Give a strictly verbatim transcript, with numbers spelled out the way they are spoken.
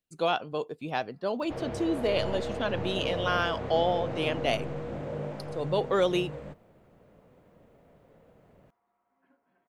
Go out and vote if you haven't. Don't wait till Tuesday unless you're trying to be in line all damn day. So vote early.